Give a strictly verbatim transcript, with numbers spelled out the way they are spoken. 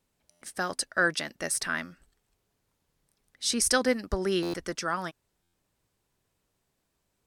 felt urgent this time. She still didn't believe that the drawing